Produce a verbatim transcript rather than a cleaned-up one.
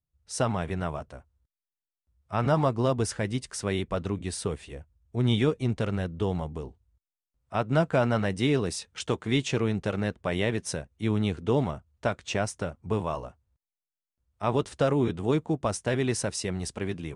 Сама виновата. Она могла бы сходить к своей подруге Софье, у нее интернет дома был. Однако она надеялась, что к вечеру интернет появится и у них дома, так часто бывало. А вот вторую двойку поставили совсем несправедливо.